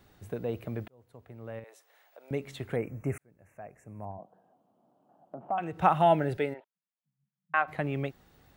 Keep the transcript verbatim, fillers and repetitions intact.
is that they can be built up in layers and mixed to create different effects and marks. And finally, Pat Harmon has been, how can you mix